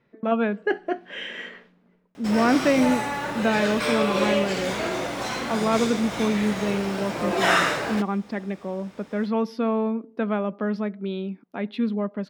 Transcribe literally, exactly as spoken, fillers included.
Love it. One thing that I also want to highlight is a lot of the people using WordPress are non-technical, but there's also developers like me. I choose WordPress